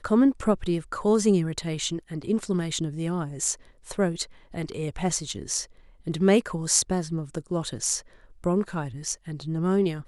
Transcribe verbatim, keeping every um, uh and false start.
common property of causing irritation and inflammation of the eyes, throat and air passages, and may cause spasm of the glottis, bronchitis and pneumonia.